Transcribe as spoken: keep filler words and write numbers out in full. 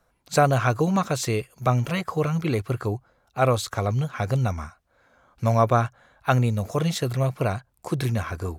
जानो हागौ माखासे बांद्राय खौरां बिलाइफोरखौ आर'ज खालामनो हागोन नामा? नङाबा आंनि नखरनि सोद्रोमाफोरा खुद्रिनो हागौ।